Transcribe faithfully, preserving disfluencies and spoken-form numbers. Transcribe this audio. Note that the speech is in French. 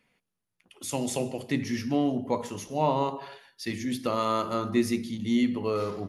sans, sans porter de jugement ou quoi que ce soit, hein. C'est juste un, un déséquilibre euh, au